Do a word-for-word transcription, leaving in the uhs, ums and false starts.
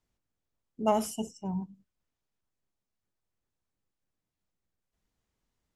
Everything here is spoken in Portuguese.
Nossa Senhora.